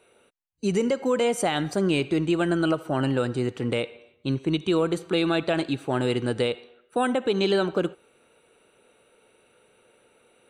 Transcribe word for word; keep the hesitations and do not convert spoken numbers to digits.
ഇതിൻ്റെ കൂടെ Samsung A twenty one എന്നുള്ള ഫോണും ലോഞ്ച് ചെയ്തിട്ടുണ്ട്. ഇൻഫിനിറ്റി ഓ ഡിസ്പ്ലേയുമായിട്ടാണ് ഈ ഫോൺ വരുന്നത്. ഫോണിൻ്റെ പിന്നിൽ നമുക്കൊരു